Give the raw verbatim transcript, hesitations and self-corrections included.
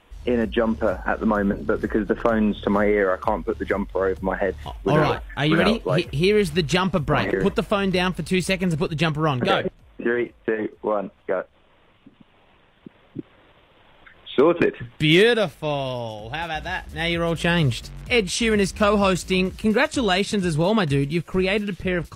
in a jumper at the moment, but because the phone's to my ear, I can't put the jumper over my head. Without, All right, are you without, ready? Like, Here is the jumper break. Put the phone down for two seconds and put the jumper on. Go. Okay. Three, two, one, go. Sorted. Beautiful. How about that? Now you're all changed. Ed Sheeran is co-hosting. Congratulations as well, my dude. You've created a pair of